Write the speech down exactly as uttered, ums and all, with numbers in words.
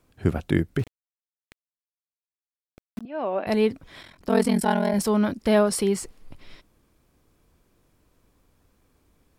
hyvä tyyppi. Joo, eli toisin sanoen sun teos siis